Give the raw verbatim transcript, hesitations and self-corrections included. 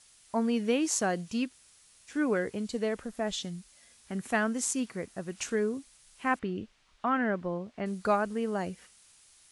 only they saw deep truer into their profession, and found the secret of a true, happy, honorable, and godly life.